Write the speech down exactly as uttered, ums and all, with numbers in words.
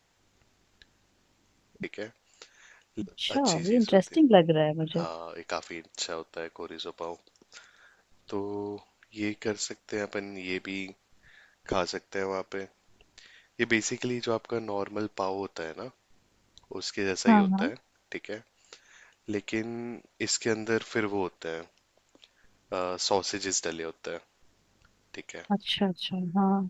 ठीक है। अच्छा, अच्छी ये चीज होती है। इंटरेस्टिंग लग रहा है मुझे। हाँ, ये काफी अच्छा होता है कोरिजो पाव। तो ये कर सकते हैं अपन, ये भी खा सकते हैं वहाँ पे। ये बेसिकली जो आपका नॉर्मल पाव होता है ना, उसके जैसा ही हाँ होता हाँ। है। ठीक है। लेकिन इसके अंदर फिर वो होता है, सॉसेजेस डले होते हैं। ठीक है। अच्छा अच्छा हाँ।